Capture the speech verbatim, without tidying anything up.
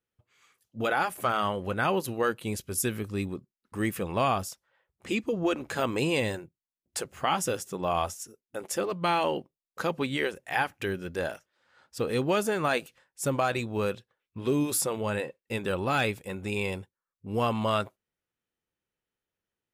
what I found when I was working specifically with grief and loss, people wouldn't come in to process the loss until about a couple years after the death. So it wasn't like somebody would lose someone in their life and then one month